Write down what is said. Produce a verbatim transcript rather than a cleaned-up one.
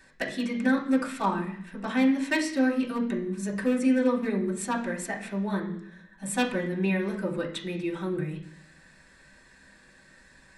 But he did not look far, for behind the first door he opened was a cozy little room with supper set for one, a supper the mere look of which made you hungry.